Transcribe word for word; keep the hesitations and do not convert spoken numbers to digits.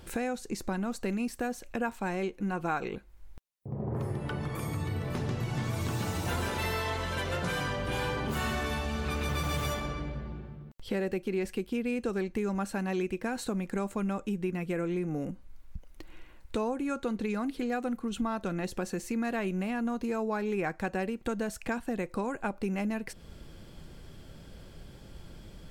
Φέος Ισπανός τενίστας Ραφαέλ Ναδάλ. Χαίρετε κυρίες και κύριοι, το δελτίο μας αναλυτικά, στο μικρόφωνο η Ντίνα Γερολίμου. Το όριο των τριών χιλιάδων κρουσμάτων έσπασε σήμερα η Νέα Νότια Ουαλία, καταρρίπτοντας κάθε ρεκόρ από την έναρξη